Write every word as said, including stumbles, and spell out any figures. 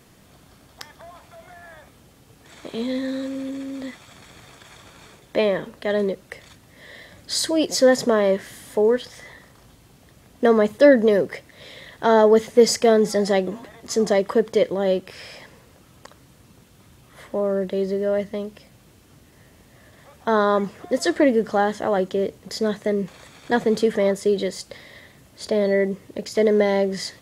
And bam, got a nuke. Sweet, so that's my fourth, no, my third nuke uh, with this gun since I since I equipped it like four days ago, I think. Um, it's a pretty good class. I like it. It's nothing, nothing too fancy. Just standard extended mags,